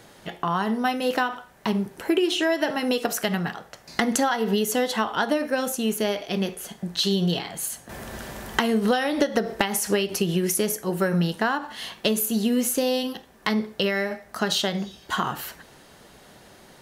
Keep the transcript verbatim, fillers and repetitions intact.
on my makeup, I'm pretty sure that my makeup's gonna melt. Until I researched how other girls use it, and it's genius. I learned that the best way to use this over makeup is using an air cushion puff.